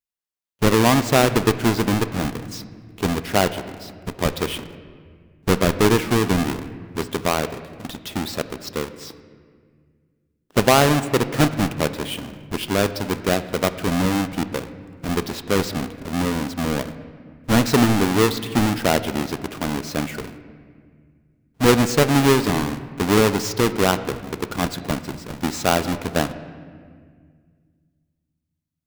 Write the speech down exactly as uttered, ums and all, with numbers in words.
Yet alongside the victories of independence came the tragedies of partition, whereby British-ruled India was divided into two separate states. The violence that accompanied partition, which led to the death of up to a million people and the displacement of millions more, ranks among the worst human tragedies of the twentieth century. More than seventy years on, the world is still grappling with the consequences of these seismic events.